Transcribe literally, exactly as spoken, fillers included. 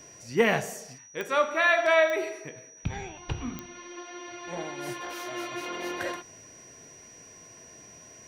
Yes! It's okay, baby!